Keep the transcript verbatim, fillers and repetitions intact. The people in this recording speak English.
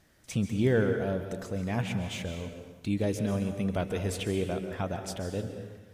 fifteenth year of the Clay National Show. Do you guys know anything about the history about how that started?